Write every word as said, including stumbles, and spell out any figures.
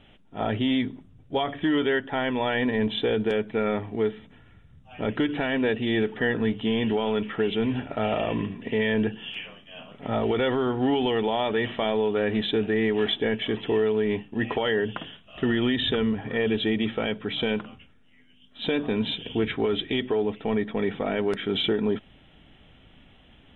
Uh, he walked through their timeline and said that uh, with a good time that he had apparently gained while in prison, um, and uh, whatever rule or law they follow, that he said they were statutorily required to release him at his eighty-five percent sentence, which was April of twenty twenty-five, which was certainly